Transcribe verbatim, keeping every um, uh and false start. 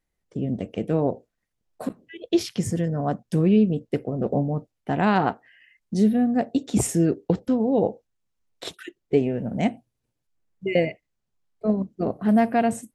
ていうんだけど、呼吸に意識するのはどういう意味って今度思ったら、自分が息吸う音を聞くっていうのね。で、そうそう、鼻から吸っ